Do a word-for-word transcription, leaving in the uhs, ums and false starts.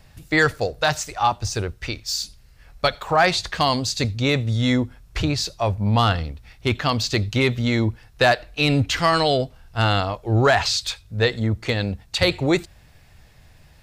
fearful. That's the opposite of peace. But Christ comes to give you peace of mind. He comes to give you that internal uh, rest that you can take with you.